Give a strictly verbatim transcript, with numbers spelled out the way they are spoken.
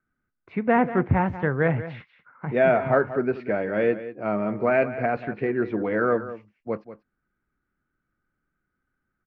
Too bad for Pastor Rich. Yeah, hard for this guy, right? Um, I'm glad Pastor Tater's aware of what's